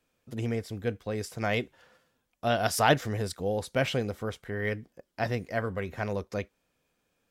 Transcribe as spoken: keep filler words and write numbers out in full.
that he made some good plays tonight. Uh, aside from his goal, especially in the first period, I think everybody kind of looked like